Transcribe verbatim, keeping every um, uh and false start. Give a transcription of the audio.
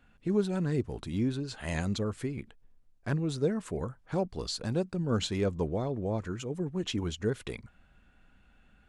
He was unable to use his hands or feet, and was therefore helpless and at the mercy of the wild waters over which he was drifting.